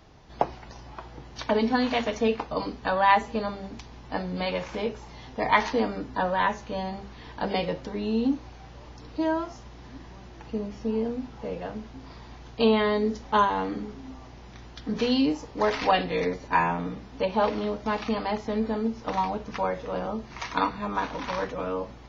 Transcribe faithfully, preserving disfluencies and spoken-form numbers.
I've been telling you guys I take um, Alaskan omega six. They're actually um, Alaskan omega three pills. Can you see them? There you go. And um, these work wonders. Um, they help me with my P M S symptoms along with the borage oil. I don't have my borage oil